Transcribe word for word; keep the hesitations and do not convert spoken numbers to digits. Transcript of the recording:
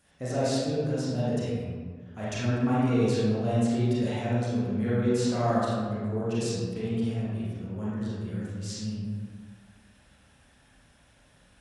As I stood thus meditating, I turned my gaze from the landscape to the heavens where the myriad stars formed a gorgeous and fitting canopy for the wonders of the earthly scene.